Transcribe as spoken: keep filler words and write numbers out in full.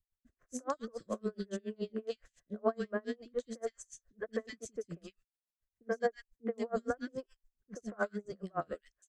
Not all the remaining one managed to test the penalty to game, so that there was nothing surprising about it.